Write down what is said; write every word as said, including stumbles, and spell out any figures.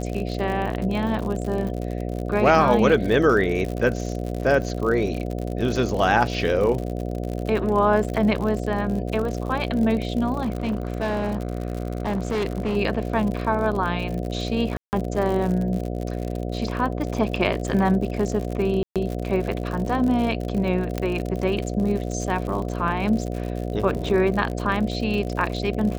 t-shirt, and yeah, it was a great Wow, night. What a memory. That's that's great. It was his last show. It was, and it was um it was quite emotional, I think, for um so the other friend Caroline, she had um she'd had the tickets, and then because of the COVID pandemic, you know, the, the dates moved several times, but during that time she'd actually been